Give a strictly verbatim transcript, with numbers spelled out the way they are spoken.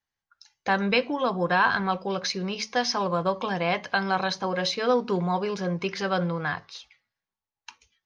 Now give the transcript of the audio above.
També col·laborà amb el col·leccionista Salvador Claret en la restauració d'automòbils antics abandonats.